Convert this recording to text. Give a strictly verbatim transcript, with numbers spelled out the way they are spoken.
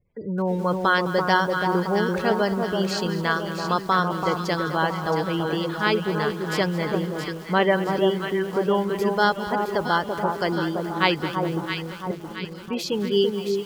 ꯅꯣꯡꯃ ꯄꯥꯟꯕꯗ ꯂꯨꯍꯣꯡꯈ꯭ꯔꯕ ꯅꯨꯄꯤꯁꯤꯡꯅ ꯃꯄꯥꯝꯗ ꯆꯪꯕ ꯇꯧꯍꯩꯗꯦ ꯍꯥꯏꯗꯨꯅ ꯆꯪꯅꯗꯦ, ꯃꯔꯝꯗꯤ ꯈꯨꯗꯣꯡꯊꯤꯕ ꯐꯠꯇꯕ ꯊꯣꯛꯀꯜꯂꯤ ꯍꯥꯏꯕꯒꯤꯅꯤ꯫ ꯅꯨꯄꯤꯁꯤꯡꯒꯤ